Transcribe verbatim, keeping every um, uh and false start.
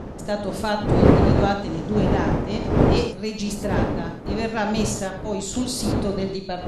È stato fatto individuate le due date e registrata e verrà messa poi sul sito del Dipartimento.